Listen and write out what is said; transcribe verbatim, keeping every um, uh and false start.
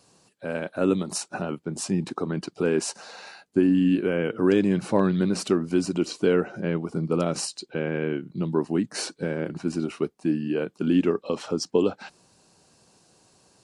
uh, elements have been seen to come into place. The uh, Iranian foreign minister visited there uh, within the last uh, number of weeks uh, and visited with the, uh, the leader of Hezbollah.